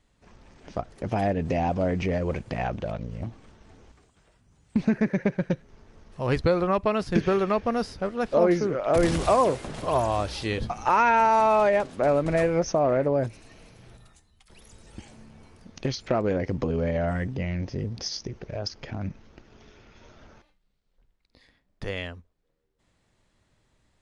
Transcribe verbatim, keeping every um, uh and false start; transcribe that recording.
If I, if I had a dab, R J, I would have dabbed on you. Oh, he's building up on us. He's building up on us. How did I fall oh, through? He's, oh, he's, oh. Oh, shit. Oh, yep. I eliminated us all right away. There's probably like a blue A R, guaranteed. Stupid ass cunt. Damn.